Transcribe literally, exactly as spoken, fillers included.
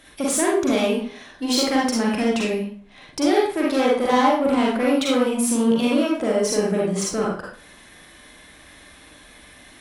If some day you should come to my country, do not forget that I would have great joy in seeing any of those who have read this book.